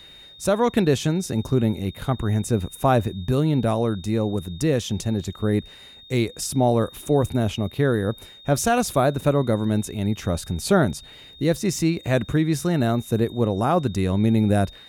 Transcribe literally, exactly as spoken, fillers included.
Several conditions, including a comprehensive five billion dollars deal with Dish intended to create a smaller fourth national carrier, have satisfied the federal government's antitrust concerns. The F C C had previously announced that it would allow the deal, meaning that